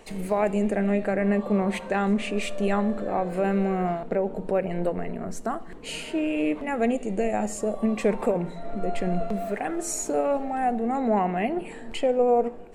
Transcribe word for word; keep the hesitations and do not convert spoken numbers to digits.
Ceva dintre noi care ne cunoșteam și știam că avem preocupări în domeniul ăsta și ne-a venit ideea să încercăm. De ce nu? Vrem să mai adunăm oameni celor